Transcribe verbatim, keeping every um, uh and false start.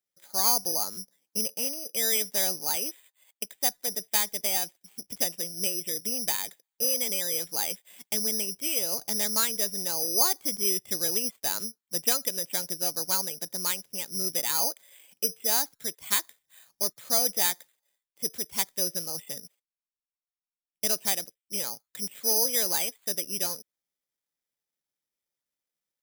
problem in any area of their life, except for the fact that they have potentially major beanbags in an area of life. And when they do, and their mind doesn't know what to do to release them, the junk in the trunk is overwhelming, but the mind can't move it out. It just protects or projects to protect those emotions. It'll try to, you know, control your life so that you don't